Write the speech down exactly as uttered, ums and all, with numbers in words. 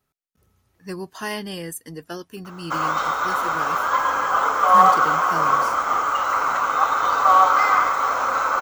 They were pioneers in developing the medium of lithograph printed in colors.